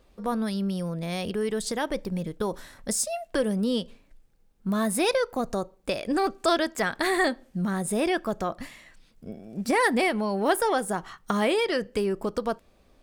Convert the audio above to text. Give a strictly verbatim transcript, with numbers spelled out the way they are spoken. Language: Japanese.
言葉の意味をねいろいろ調べてみると、シンプルに混ぜることって載っとるちゃん混ぜることじゃあね、もうわざわざあえるっていう言葉